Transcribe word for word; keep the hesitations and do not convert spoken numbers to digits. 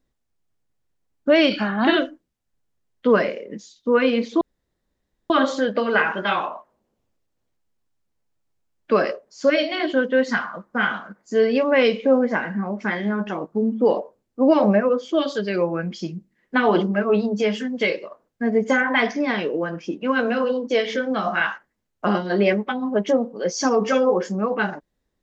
所以就啊，对，所以硕硕士都拿不到。对，所以那个时候就想算了，只因为最后想一想，我反正要找工作，如果我没有硕士这个文凭，那我就没有应届生这个，那在加拿大尽量有问题，因为没有应届生的话，呃，联邦和政府的校招我是没有办法